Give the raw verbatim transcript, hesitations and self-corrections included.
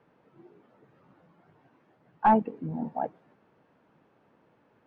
I don't know what